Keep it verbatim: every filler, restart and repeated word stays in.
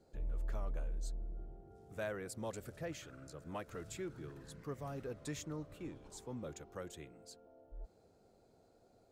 of cargoes. Various modifications of microtubules provide additional cues for motor proteins.